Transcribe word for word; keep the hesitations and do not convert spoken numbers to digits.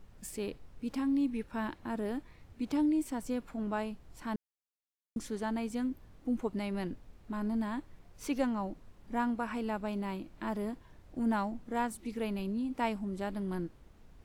लोगोसे बिथांनि बिफा आरो बिथांनि सासे फंबाय सानैजों सुजानायजों बुंफबनायमोन, मानोना सिगाङाव रां बाहायलाबायनाय आरो उनाव राज बिग्रायनायनि दाय हमजादोंमोन।